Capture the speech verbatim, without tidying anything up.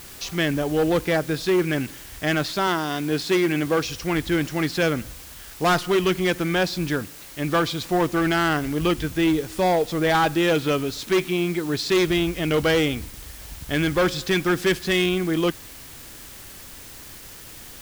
that we'll look at this evening and a sign this evening in verses twenty-two and twenty-seven. Last week, looking at the messenger in verses four through nine, we looked at the thoughts or the ideas of speaking, receiving, and obeying. And then verses ten through fifteen, we looked